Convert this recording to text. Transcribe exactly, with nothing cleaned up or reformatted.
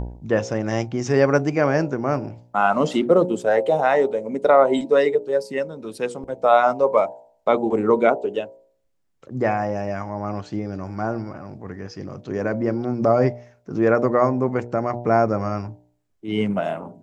Ya esa vaina de quince ya prácticamente, mano. Ah, no, sí, pero tú sabes que, ajá, yo tengo mi trabajito ahí que estoy haciendo, entonces eso me está dando para cubrir los gastos ya. Ya, ya, ya, Juan, mano, sí, menos mal, mano, porque si no estuvieras bien mondado y te tuviera tocado un dope está más plata, mano. Y, mano,